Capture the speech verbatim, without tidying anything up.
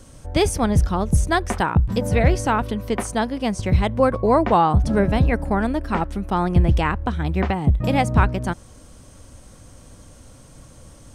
This one is called Snug Stop. It's very soft and fits snug against your headboard or wall to prevent your corn on the cob from falling in the gap behind your bed. It has pockets on